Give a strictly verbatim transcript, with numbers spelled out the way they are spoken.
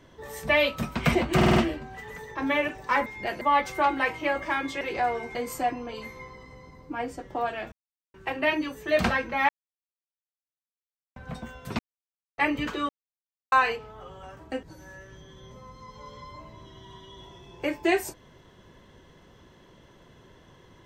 Steak. America, I watch from like Hill Country. Oh, they send me my supporter. And then you flip like that. And you do like. Is this